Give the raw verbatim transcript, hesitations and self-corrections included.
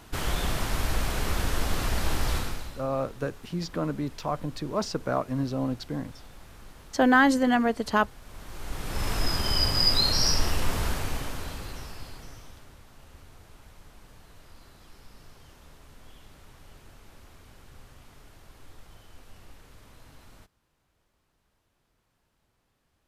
uh, that he's going to be talking to us about in his own experience. So nine is the number at the top.